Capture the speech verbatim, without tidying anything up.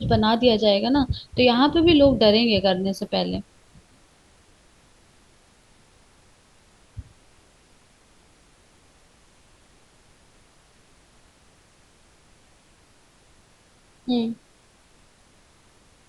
बना दिया जाएगा ना, तो यहाँ पे भी लोग डरेंगे करने से पहले। हम्म।